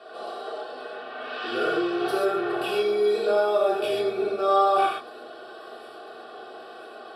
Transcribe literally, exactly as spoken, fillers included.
لن تبكي لكن